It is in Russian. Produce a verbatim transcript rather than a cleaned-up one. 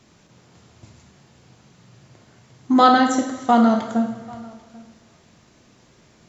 монатик фанатка